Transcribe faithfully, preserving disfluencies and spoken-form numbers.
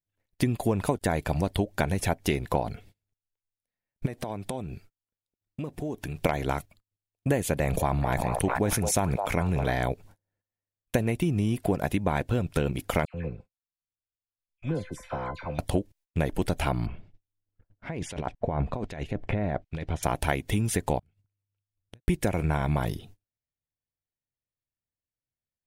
จึงควรเข้าใจคำว่าทุกข์กันให้ชัดเจนก่อนในตอนต้นเมื่อพูดถึงไตรลักษณ์ได้แสดงความหมายของทุกข์ไว้สั้นๆครั้งหนึ่งแล้วแต่ในที่นี้ควรอธิบายเพิ่มเติมอีกครั้งหนึ่งเมื่อศึกษาคำว่าทุกข์ในพุทธธรรมให้สลัดความเข้าใจแคบๆในภาษาไทยทิ้งเสียก่อนและพิจารณาใหม่